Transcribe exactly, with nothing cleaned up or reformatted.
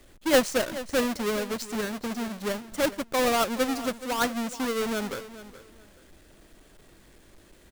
Here, sir, turning to the overseer and going to the gym. Take the fellow out and get into the fly he's here, remember.